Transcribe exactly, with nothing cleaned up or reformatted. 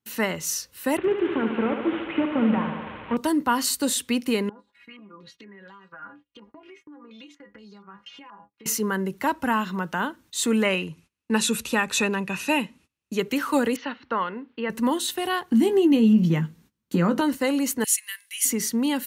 Φες. Φέρνει τους ανθρώπους πιο κοντά. Όταν πας στο σπίτι ενός φίλου στην Ελλάδα και θέλεις να μιλήσετε για βαθιά και σημαντικά πράγματα, σου λέει «Να σου φτιάξω έναν καφέ». Γιατί χωρίς αυτόν η ατμόσφαιρα δεν είναι ίδια. Και όταν θέλεις να συναντήσεις μία